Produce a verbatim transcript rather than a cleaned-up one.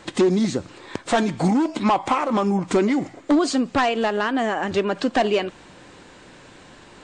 mpiteniza fa ny groupe mapara manolotra an'io ozy mipahay lalàna Andriamatoa taliana